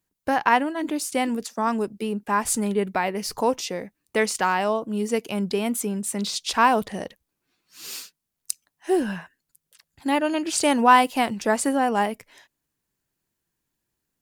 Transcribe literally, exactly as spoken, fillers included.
But I don't understand what's wrong with being fascinated by this culture, their style, music, and dancing since childhood. And I don't understand why I can't dress as I like,